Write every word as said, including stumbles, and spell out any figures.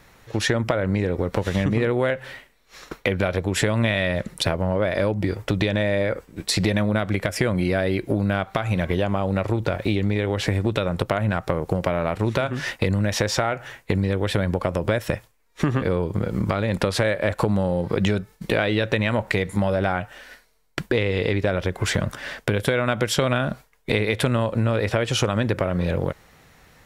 recursión para el middleware, porque en el middleware la recursión es, o sea, vamos a ver, es obvio. Tú tienes, si tienes una aplicación y hay una página que llama a una ruta y el middleware se ejecuta tanto página como para la ruta, uh-huh. en un S S R el middleware se va a invocar dos veces. Uh-huh. ¿Vale? Entonces es como, yo ahí ya teníamos que modelar, eh, evitar la recursión. Pero esto era una persona, eh, esto no, no estaba hecho solamente para middleware.